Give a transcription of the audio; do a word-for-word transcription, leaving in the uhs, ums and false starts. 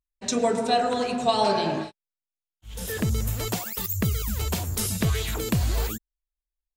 toward federal equality.